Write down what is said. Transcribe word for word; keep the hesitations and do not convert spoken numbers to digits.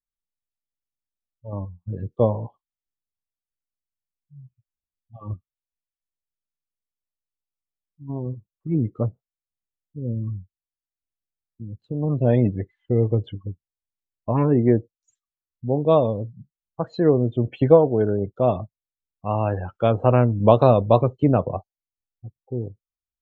어 네 또 어. 어 그러니까. 음. 음 천만다행이지. 그래 가지고 아 이게 뭔가 확실히 오늘 좀 비가 오고 이러니까 아 약간 사람이 막아 막아 끼나 봐. 자꾸